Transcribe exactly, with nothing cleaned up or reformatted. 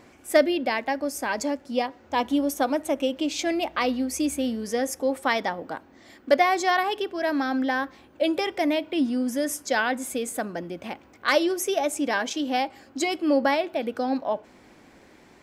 सभी डाटा को साझा किया ताकि वो समझ सके कि शून्य आई यू सी से यूज़र्स को फ़ायदा होगा। बताया जा रहा है कि पूरा मामला इंटरकनेक्ट यूजर्स चार्ज से संबंधित है। आई यू सी ऐसी राशि है जो एक मोबाइल टेलीकॉम